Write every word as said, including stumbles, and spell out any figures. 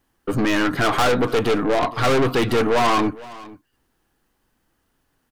manner, kind of highlight what they did wrong, highlight what they did wrong,